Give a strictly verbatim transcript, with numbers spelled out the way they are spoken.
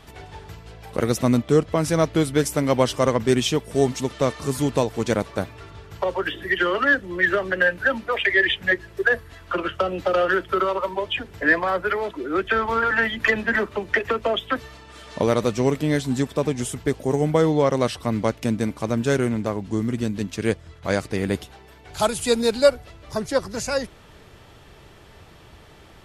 Кыргызстандын төрт пансионатты Өзбекстанга башкарууга бериши коомчулукта кызуу талкуу жаратты. Популисттик жолу мыйзам менен ошо келиштин негизинде Кыргызстандын тарабы өткөрүп алган болчу. Эми азыр өтө эле икемдүүлүк кылып кете атабыз. Ал арада Жогорку Кеңештин депутаты Жусупбек Коргонбай уулу аралашкан Баткендин Кадамжай районундагы көмүр кендинчири аяктай элек. Коррупционерлер камчы кыдыршайт.